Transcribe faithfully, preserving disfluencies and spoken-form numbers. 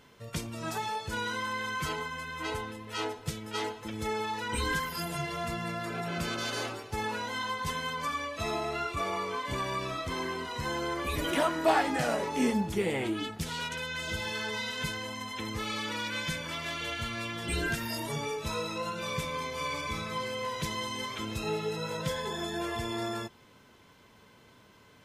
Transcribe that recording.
Combiner engaged.